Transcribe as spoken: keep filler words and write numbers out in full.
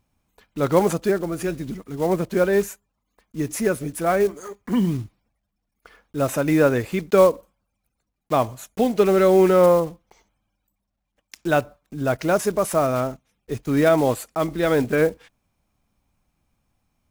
Lo que vamos a estudiar, como decía el título, lo que vamos a estudiar es Yetzias Mitzrayim, la salida de Egipto. Vamos, punto número uno. La, la clase pasada estudiamos ampliamente